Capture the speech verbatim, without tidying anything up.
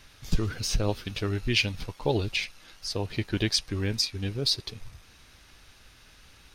threw herself into revision for college so he could experience university.